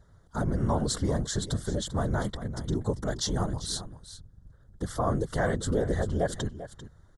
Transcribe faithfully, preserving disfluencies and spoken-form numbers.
I'm enormously anxious to finish my night with the Duke of Bracciano's. They found the carriage where they had left it.